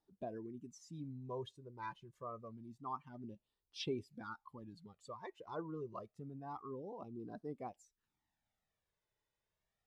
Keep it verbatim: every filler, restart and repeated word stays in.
better, when he can see most of the match in front of him and he's not having to chase back quite as much. So I actually, I really liked him in that role. I mean, I think that's